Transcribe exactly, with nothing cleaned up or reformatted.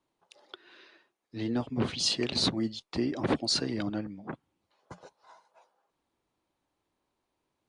Les normes officielles sont éditées en français et en allemand.